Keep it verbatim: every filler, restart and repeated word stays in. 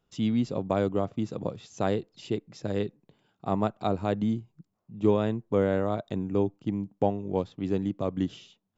series of biographies about Syed Sheikh Syed Ahmad Al Hadi Joan Pereira and Low Kim Pong was recently published